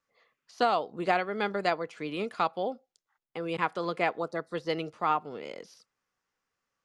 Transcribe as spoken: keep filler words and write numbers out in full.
So we got to remember that we're treating a couple and we have to look at what their presenting problem is.